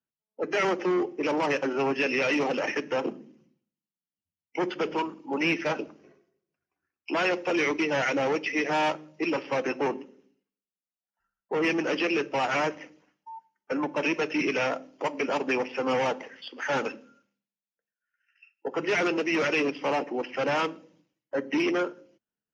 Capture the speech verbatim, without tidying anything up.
الدعوة إلى الله عز وجل يا أيها الأحبة رتبة منيفة لا يطلع بها على وجهها إلا الصادقون، وهي من أجل الطاعات المقربة إلى رب الأرض والسماوات سبحانه. وقد جعل النبي عليه الصلاة والسلام الدين